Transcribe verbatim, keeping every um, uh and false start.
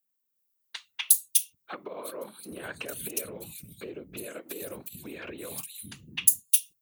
Aboro nyaka ki abiro bedo pyera abiro wiye aryo.